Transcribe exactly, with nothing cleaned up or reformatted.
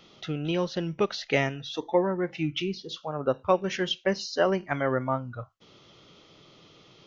To Nielsen Bookscan, Socorro Refugees is one of the publisher's best-selling Amerimanga.